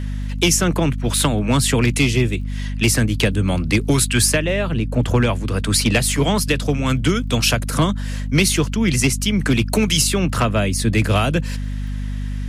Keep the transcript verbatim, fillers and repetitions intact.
et cinquante pour cent au moins sur les T G V. Les syndicats demandent des hausses de salaire, les contrôleurs voudraient aussi l'assurance d'être au moins deux dans chaque train, mais surtout ils estiment que les conditions de travail se dégradent.